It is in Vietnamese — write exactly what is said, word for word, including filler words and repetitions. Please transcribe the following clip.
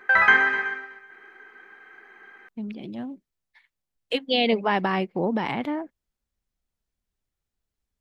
Em chả nhớ. Em nghe được vài bài của bả đó.